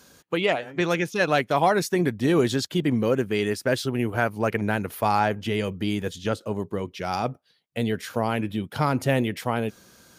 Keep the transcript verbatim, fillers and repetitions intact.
But yeah, I mean, like I said, like the hardest thing to do is just keeping motivated, especially when you have like a nine to five job that's just over broke job and you're trying to do content, you're trying to